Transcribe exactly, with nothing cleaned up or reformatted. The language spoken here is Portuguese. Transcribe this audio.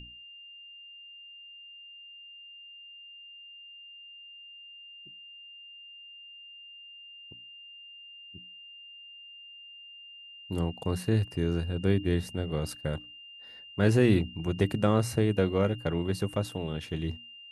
Não, com certeza. É doideira esse negócio, cara. Mas aí, vou ter que dar uma saída agora, cara. Vou ver se eu faço um lanche ali.